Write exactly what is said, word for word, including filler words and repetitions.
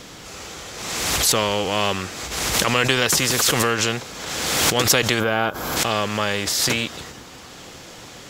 So um, I'm going to do that C six conversion. Once I do that, uh, my seat